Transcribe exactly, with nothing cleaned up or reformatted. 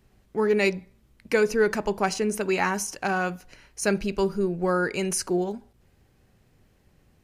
we're going to go through a couple questions that we asked of some people who were in school